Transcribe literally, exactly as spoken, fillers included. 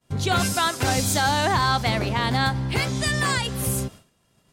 Your front row so how very Hannah hit the lights.